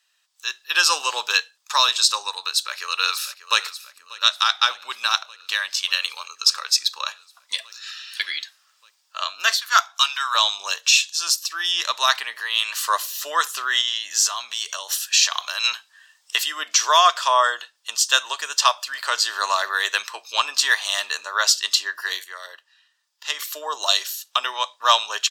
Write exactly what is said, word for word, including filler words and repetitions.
it, it is a little bit, probably just a little bit speculative. speculative like, speculative. I, I would not guarantee to anyone that this card sees play. Yeah, agreed. Um, next we've got Underrealm Lich. This is three, a black and a green for a four three zombie elf shaman. If you would draw a card, instead look at the top three cards of your library, then put one into your hand and the rest into your graveyard. Pay four life. Underrealm Lich